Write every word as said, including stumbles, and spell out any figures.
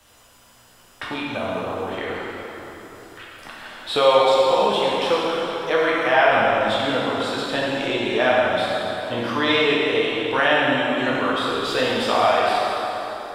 tweet number over here. So suppose you took every atom in this universe, this ten to the eighty atoms, and created a brand new universe of the same size